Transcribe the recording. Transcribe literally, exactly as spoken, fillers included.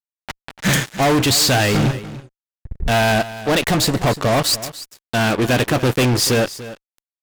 I will just say, uh, when it comes to the podcast, uh, we've had a couple of things that